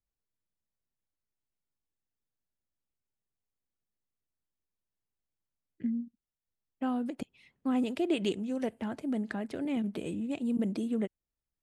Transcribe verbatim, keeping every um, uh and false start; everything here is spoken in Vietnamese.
Ừ. Rồi vậy thì ngoài những cái địa điểm du lịch đó thì mình có chỗ nào để ví dụ như mình đi du lịch